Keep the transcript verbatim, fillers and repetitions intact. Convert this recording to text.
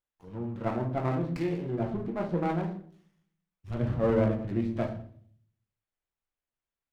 con un Ramón Tamames que en las últimas semanas no ha dejado de dar entrevistas